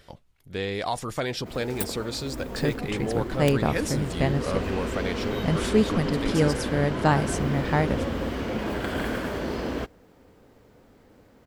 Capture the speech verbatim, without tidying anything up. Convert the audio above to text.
They offer financial planning and services that take a more comprehensive view of your financial and frequent appeals for advice in their heart of